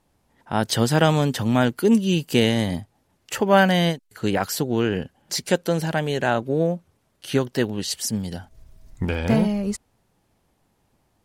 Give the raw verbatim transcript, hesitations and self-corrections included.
아, 저 사람은 정말 끈기 있게 초반에 그 약속을 지켰던 사람이라고 기억되고 싶습니다. 네. 네.